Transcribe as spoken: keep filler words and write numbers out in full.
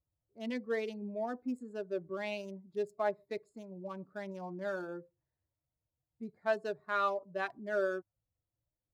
integrating more pieces of the brain just by fixing one cranial nerve because of how that nerve